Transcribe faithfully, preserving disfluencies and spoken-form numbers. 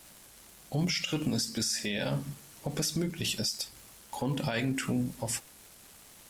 Umstritten ist bisher, ob es möglich ist, Grundeigentum auf